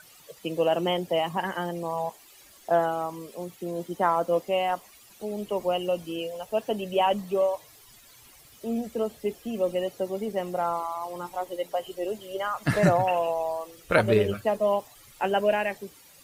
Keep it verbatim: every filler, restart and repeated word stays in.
singolarmente hanno um, un significato, che è appunto quello di una sorta di viaggio introspettivo, che detto così sembra una frase del Baci Perugina, però abbiamo iniziato a lavorare a questo